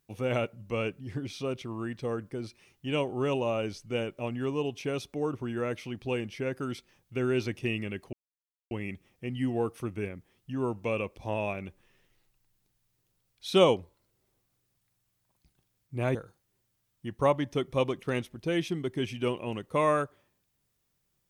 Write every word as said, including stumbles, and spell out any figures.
that, but you're such a retard because you don't realize that on your little chessboard where you're actually playing checkers, there is a king and a queen, and you work for them. You are but a pawn. So, now you probably took public transportation because you don't own a car.